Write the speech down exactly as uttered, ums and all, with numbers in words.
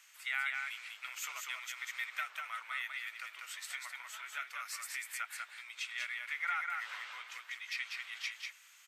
anni non solo abbiamo sperimentato, ma ormai è diventato un sistema consolidato l'assistenza domiciliare integrata che coinvolge più di centodieci